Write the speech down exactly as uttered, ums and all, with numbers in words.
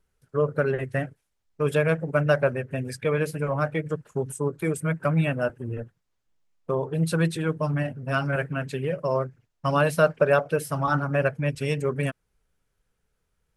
Explore कर लेते हैं तो उस जगह को गंदा कर देते हैं, जिसकी वजह से जो वहाँ की जो खूबसूरती है उसमें कमी आ जाती है। तो इन सभी चीज़ों को हमें ध्यान में रखना चाहिए, और हमारे साथ पर्याप्त सामान हमें रखने चाहिए जो भी